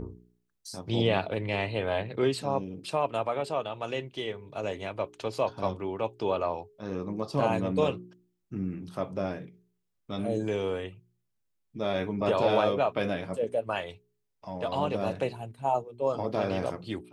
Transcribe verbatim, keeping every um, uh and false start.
ครับผมพี่อ่ะเป็นไงเห็นไหมเอ้ยชอบเออชอบนะป้าก็ชอบนะมาเล่นเกมอะไรเงี้ยแบบทดสอบครับความรู้รอบตัวเราเออผมก็ชอได้คุณต้นบเหมือนกันแบบอืมครับได้นั้นได้เลยได้คุณบาสจะเดี๋ยวเอาไว้แบบไปไหนครับเจอกันใหม่อ๋อเดี๋ยวอ้อเดี๋ได้ยวบัสไปทานข้าวคุณต้นอ๋อได้วันนี้ได้ครับแบบหิว